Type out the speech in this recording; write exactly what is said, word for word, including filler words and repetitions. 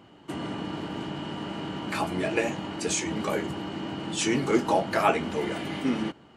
琴日咧就選舉，選舉國家領導人。嗯